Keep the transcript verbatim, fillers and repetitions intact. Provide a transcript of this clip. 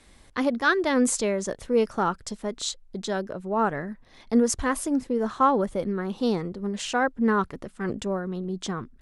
I had gone downstairs at three o'clock to fetch a jug of water, and was passing through the hall with it in my hand when a sharp knock at the front door made me jump.